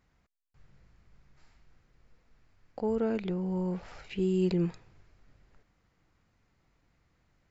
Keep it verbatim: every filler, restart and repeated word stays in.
королев фильм